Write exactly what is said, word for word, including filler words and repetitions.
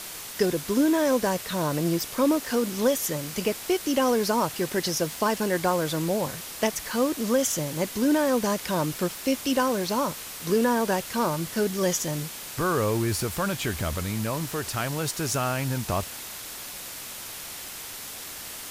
Go to Blue Nile dot com and use promo code LISTEN to get fifty dollars off your purchase of five hundred dollars or more. That's code LISTEN at Blue Nile dot com for fifty dollars off. Blue Nile dot com, code LISTEN. Burrow is a furniture company known for timeless design and thought.